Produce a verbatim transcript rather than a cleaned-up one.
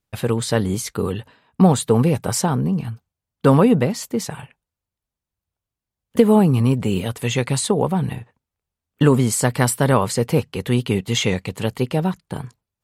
För Rosalis skull måste hon veta sanningen. De var ju bästisar. Det var ingen idé att försöka sova nu. Lovisa kastade av sig täcket och gick ut i köket för att dricka vatten.